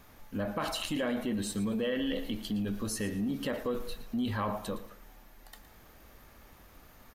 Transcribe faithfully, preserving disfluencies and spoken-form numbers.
La particularité de ce modèle est qu'il ne possède ni capote ni hardtop.